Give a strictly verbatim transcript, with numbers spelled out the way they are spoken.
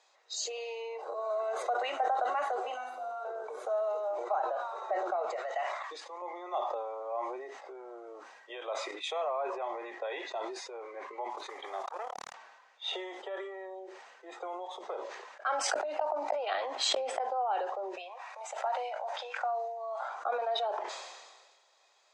Și uh, sfătuim pe toată lumea să vină să vadă, pentru că au ce vedea. Este un loc minunat. Am venit uh, ieri la Sighișoara, azi am venit aici, am zis să ne plimbăm puțin prin natură și chiar e, este un loc super. Am descoperit acum trei ani și este a doua oară când vin. Mi se pare ok că au amenajat.